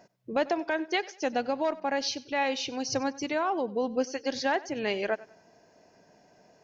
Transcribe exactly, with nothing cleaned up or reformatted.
В этом контексте договор по расщепляющемуся материалу был бы содержательной и рациональной.